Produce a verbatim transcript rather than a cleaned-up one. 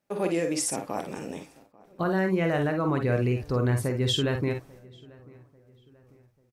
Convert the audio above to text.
hogy ő vissza akar menni. A lány jelenleg a Magyar Légtornász Egyesületnél